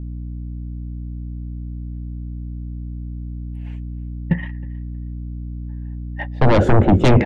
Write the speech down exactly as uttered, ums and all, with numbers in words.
是的，身体健